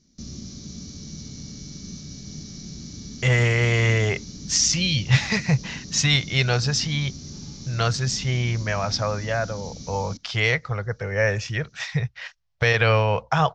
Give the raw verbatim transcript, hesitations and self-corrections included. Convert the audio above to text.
Eh, sí, sí, y no sé si, no sé si me vas a odiar o, o qué con lo que te voy a decir, pero, ah,